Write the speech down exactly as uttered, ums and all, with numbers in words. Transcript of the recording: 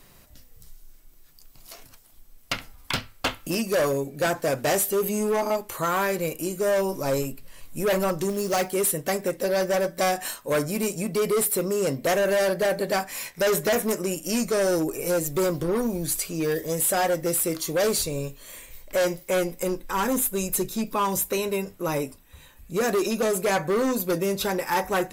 Ego got the best of you all. Pride and ego, like, you ain't gonna do me like this and think that da da da da da, or you did you did this to me and da da da da da da. There's definitely ego has been bruised here inside of this situation, and and and honestly, to keep on standing, like, yeah, the egos got bruised, but then trying to act like